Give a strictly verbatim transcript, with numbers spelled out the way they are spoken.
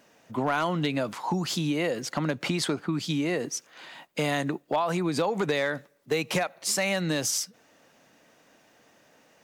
grounding of who he is, coming to peace with who he is. And while he was over there, they kept saying this